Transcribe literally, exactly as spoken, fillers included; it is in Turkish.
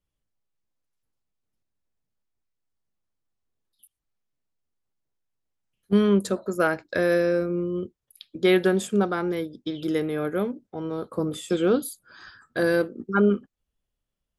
Hmm, çok güzel. Ee, geri dönüşümle ben de il- ilgileniyorum. Onu konuşuruz. Ee, ben